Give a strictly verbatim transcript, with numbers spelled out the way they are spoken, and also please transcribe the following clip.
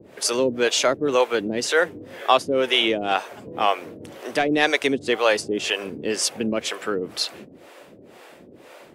It's a little bit sharper, a little bit nicer. Also, the uh, um, dynamic image stabilization has been much improved.